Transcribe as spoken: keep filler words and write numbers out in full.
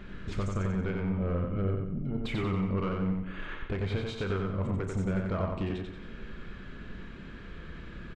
was da in den äh, Türen oder in der Geschäftsstelle auf dem Betzenberg da abgeht.